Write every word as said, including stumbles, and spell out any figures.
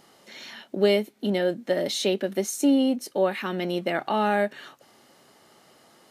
with, you know, the shape of the seeds or how many there are,